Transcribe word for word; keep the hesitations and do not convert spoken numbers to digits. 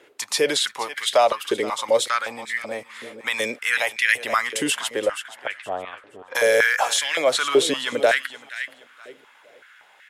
det tætteste på, på startopstillinger, som også starter ind i nyerne af, men en, en rigtig, rigtig mange tyske spillere. Øh, og Zornig var selv ude at sige, jamen der er ikke...